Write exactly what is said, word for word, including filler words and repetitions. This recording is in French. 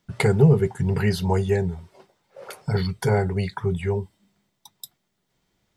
Le canot avec une brise moyenne, ajouta Louis Clodion.